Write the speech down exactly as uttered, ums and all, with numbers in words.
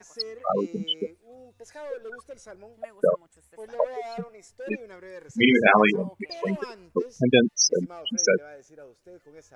hacer eh, un pescado. ¿Le gusta el salmón? Me gusta mucho este. Pues le voy a dar una historia y una breve receta. Pero antes, estimado Freddy, le va a decir a usted con esa